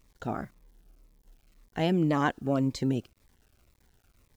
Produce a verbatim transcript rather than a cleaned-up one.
car. I am not one to make